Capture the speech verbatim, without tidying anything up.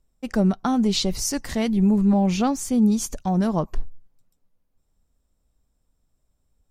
comme un des chefs secrets du mouvement janséniste en Europe.